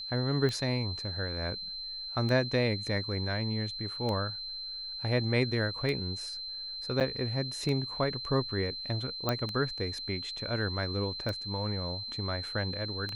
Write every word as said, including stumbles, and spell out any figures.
I remember saying to her that on that day exactly nine years before, I had made their acquaintance, so that it had seemed quite appropriate and like a birthday speech to utter my little testimonial to my friend Edward.